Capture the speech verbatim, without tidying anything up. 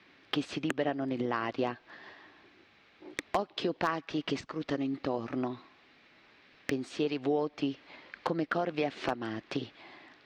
che si liberano nell'aria, occhi opachi che scrutano intorno, pensieri vuoti come corvi affamati,